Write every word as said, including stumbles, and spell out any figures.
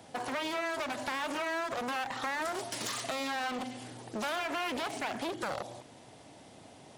a three-year-old and a five-year-old, and they're at home, and they are very different people.